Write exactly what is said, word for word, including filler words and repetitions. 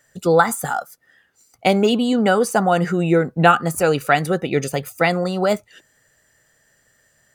less of. And maybe you know someone who you're not necessarily friends with, but you're just like friendly with.